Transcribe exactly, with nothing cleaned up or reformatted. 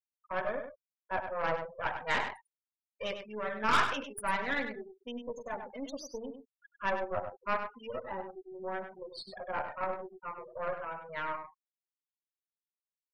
Carter at Verizon dot net. If you are not a designer and you think this sounds interesting, I would love to talk to you and give you more information about how to become an Oregon Meow